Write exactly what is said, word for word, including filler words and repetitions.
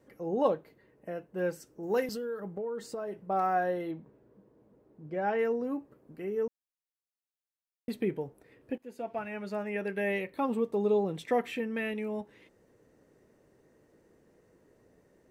look at this laser boresight by Gaialoop. Gaialoop. These people. Picked this up on Amazon the other day. It comes with the little instruction manual.